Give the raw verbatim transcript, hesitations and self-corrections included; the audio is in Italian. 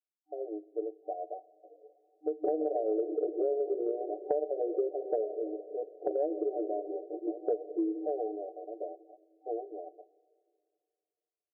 inizio lo stava. Se prenderai le preghiere di una forma di Dio con altri magari, di una donna o un uomo.